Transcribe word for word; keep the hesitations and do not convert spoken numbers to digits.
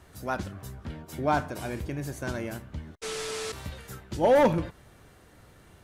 Cuatro. Cuatro. A ver quiénes están allá. ¡Oh!